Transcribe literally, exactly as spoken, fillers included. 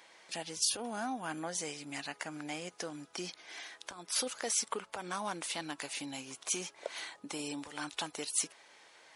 Raritsoa ho anao izay miaraka aminay eto amin'ity tantsoroka sy kolompanao an'ny fianakaviana ity dia mbola antotra anteritsika.